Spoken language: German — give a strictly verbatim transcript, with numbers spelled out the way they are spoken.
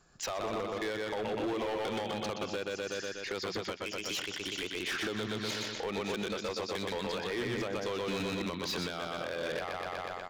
Zahlung dafür, kaum Urlaub, immer unterbesetzt. Ich höre es auf jeden Fall richtig, richtig, richtig schlimm. Und, und, und dass das auf jeden Fall unsere Helden sein sollten, immer ein bisschen mehr, äh, ja, ja, ja.